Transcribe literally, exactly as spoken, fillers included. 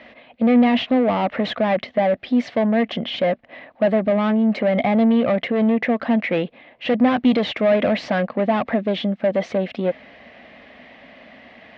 International law prescribed that a peaceful merchant ship, whether belonging to an enemy or to a neutral country, should not be destroyed or sunk without provision for the safety of